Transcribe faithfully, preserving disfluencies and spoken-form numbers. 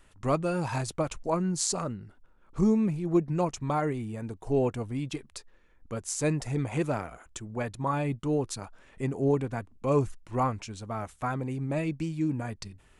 brother has but one son, whom he would not marry in the court of Egypt, but sent him hither to wed my daughter, in order that both branches of our family may be united.